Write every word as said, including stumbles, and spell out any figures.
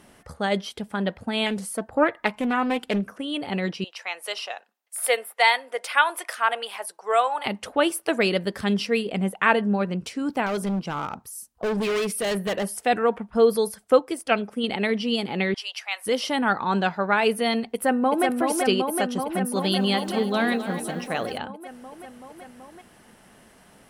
pledged to fund a plan to support economic and clean energy transition. Since then, the town's economy has grown at twice the rate of the country and has added more than two thousand jobs. O'Leary says that as federal proposals focused on clean energy and energy transition are on the horizon, it's a moment it's a for moment, states moment, such moment, as Pennsylvania moment, to moment, learn moment, from Centralia.